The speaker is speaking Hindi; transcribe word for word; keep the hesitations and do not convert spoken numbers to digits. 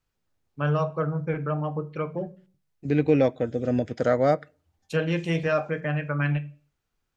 मैं लॉक कर दूं फिर ब्रह्मपुत्र को। बिल्कुल लॉक कर दो ब्रह्मपुत्रा को आप। चलिए ठीक है, आपके कहने पे मैंने